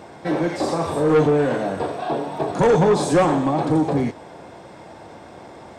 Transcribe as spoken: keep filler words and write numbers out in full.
Good stuff right over there. Co-host drum, Marco P.